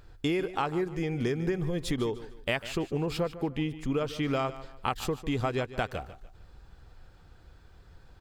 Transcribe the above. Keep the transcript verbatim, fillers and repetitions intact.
এর আগের দিন লেনদেন হয়েছিল একশো ঊনষাট কোটি চুরাশি লাখ আটষট্টি হাজার টাকা।